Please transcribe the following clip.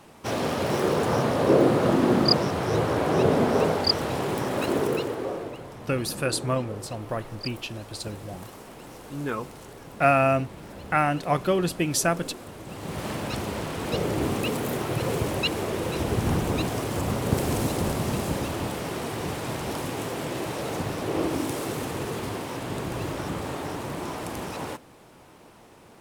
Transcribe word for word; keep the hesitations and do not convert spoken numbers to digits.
Those first moments on Brighton Beach in episode one. No. Um, and our goal is being sabotaged.